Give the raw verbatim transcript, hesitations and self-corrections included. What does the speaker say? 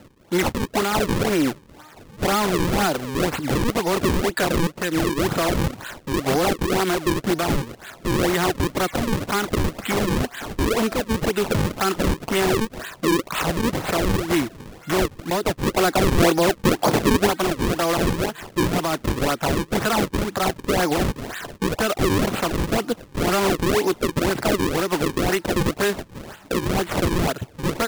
Mister Kunal Singh from Umar, बहुत बहुत उम्मीद कर रहे थे घोड़ा नाम है दूसरी बात, वो यहाँ पे प्रथम स्थान पर किए हैं, उनके पीछे दूसरे स्थान पर किए हैं हबीब सऊद जी, जो बहुत अच्छे कलाकार और बहुत खूबसूरत अपना दौड़ा हुआ तीसरा बात हुआ था। तीसरा स्थान प्राप्त किया है मिस्टर उत्तर प्रदेश का घोड़े पर तैयारी कर रहे थे।